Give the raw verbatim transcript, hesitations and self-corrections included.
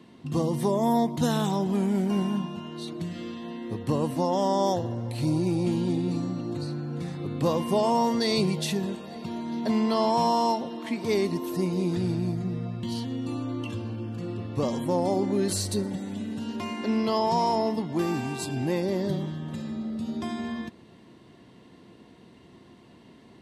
Above all powers, above all kings, above all nature and all created things, above all wisdom and all the ways of man,